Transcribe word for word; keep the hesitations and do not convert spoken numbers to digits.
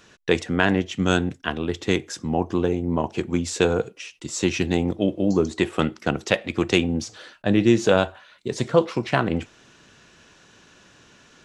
data management, analytics, modeling, market research, decisioning, all, all those different kind of technical teams. And it is a, it's a cultural challenge.